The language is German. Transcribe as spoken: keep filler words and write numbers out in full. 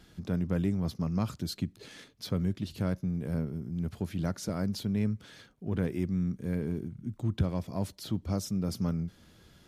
dann überlegen, was man macht. Es gibt zwei Möglichkeiten, eine Prophylaxe einzunehmen oder eben gut darauf aufzupassen, dass man